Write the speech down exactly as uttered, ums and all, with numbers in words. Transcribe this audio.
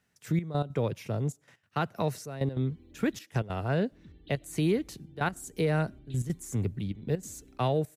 Streamer Deutschlands, hat auf seinem Twitch-Kanal erzählt, dass er sitzen geblieben ist auf